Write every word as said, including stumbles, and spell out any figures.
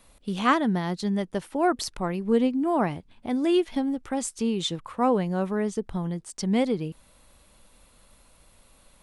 He had imagined that the Forbes party would ignore it and leave him the prestige of crowing over his opponent's timidity.